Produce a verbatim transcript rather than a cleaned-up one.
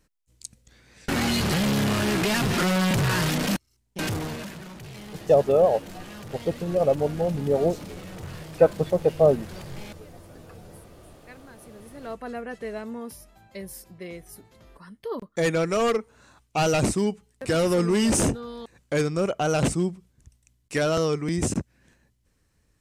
Quart d'heure pour soutenir l'amendement numéro quatre cent quatre-vingt-huit. Karma, si nos dice la palabra te damos es de su... ¿Cuánto? En honor a la sub que ha dado Luis. No. En honor a la sub que ha dado Luis.